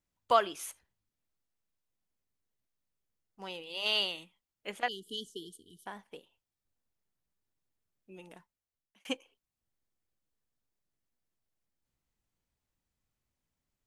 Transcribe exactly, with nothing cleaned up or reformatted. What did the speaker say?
Polis. Muy bien. Esa es difícil, sí, fácil. Venga.